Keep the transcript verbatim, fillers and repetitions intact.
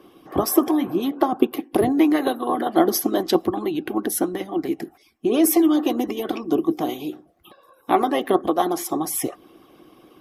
ప్రస్తుతం ఈ topic trending గా కూడా నడుస్తుందని చెప్పడంలో ఎటువంటి సందేహం లేదు. ఏ సినిమాకి ఎన్ని థియేటర్లు దొరుకుతాయి అన్నదే ఇక్కడ ప్రధాన సమస్య.